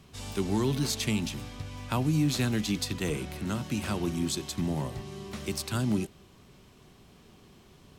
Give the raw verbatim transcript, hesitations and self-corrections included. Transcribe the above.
The world is changing. How we use energy today cannot be how we'll use it tomorrow. It's time we